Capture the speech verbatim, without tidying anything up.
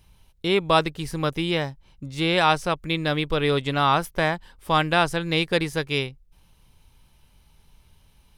एह् बदकिस्मती ऐ जे अस अपनी नमीं परियोजना आस्तै फंड हासल नेईं करी सके।